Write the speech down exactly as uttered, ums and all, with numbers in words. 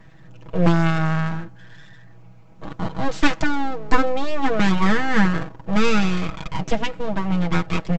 uma, um certo domínio maior, né, que vem com o domínio da técnica